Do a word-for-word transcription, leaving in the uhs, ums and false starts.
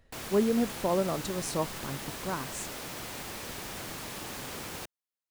William had fallen onto a soft bank of grass.